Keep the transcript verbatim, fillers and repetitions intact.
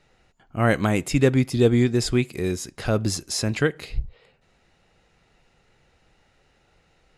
All right, my T W T W this week is Cubs-centric.